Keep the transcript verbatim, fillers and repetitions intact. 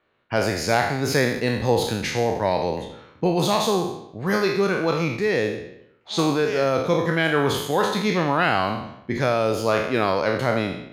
has exactly the same impulse control problems, but was also really good at what he did, so that uh, Cobra Commander was forced to keep him around because, like, you know, every time he